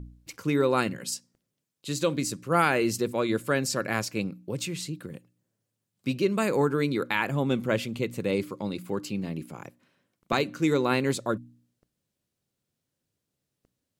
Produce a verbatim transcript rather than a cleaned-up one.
clear aligners. Just don't be surprised if all your friends start asking, what's your secret? Begin by ordering your at-home impression kit today for only fourteen ninety-five dollars. Byte clear aligners are